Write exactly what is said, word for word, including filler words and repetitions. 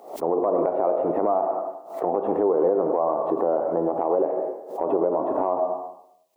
侬勿是帮人家写了请帖吗？同好请帖回来个辰光，记得拿鸟带回来，好久勿要忘记他。